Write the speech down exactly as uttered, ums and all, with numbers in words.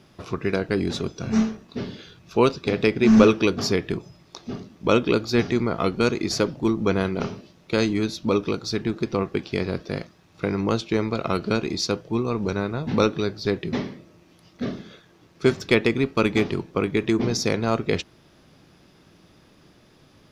फोर्टिडा का यूज़ होता है। Fourth category bulk laxative. Bulk laxative में अगर इसबगोल बनाना का यूज़ बल्क लग्जेटिव के तौर पे किया जाता है। फ्रेंड मस्ट रिमेंबर, अगर इसबगोल और बनाना bulk laxative. Fifth category purgative. Purgative में सेना और कैस्ट